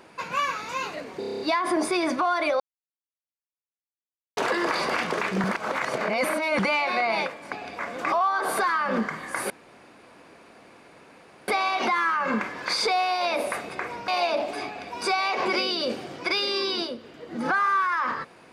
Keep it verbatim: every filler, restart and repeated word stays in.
Ja sam se izborila. Deset, devet, osam, sedam, šest, pet, četiri, tri, dva,